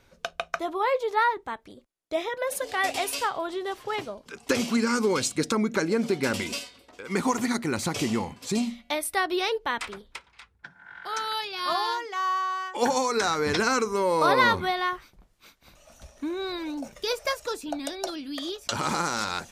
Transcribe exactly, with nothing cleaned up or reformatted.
Te voy a ayudar, papi. Déjame sacar esta olla de fuego. Ten cuidado, es que está muy caliente, Gabby. Mejor deja que la saque yo, ¿sí? Está bien, papi. Hola. Hola. Hola, Abelardo. Hola, abuela. Mm, ¿Qué estás cocinando, Luis? Ah,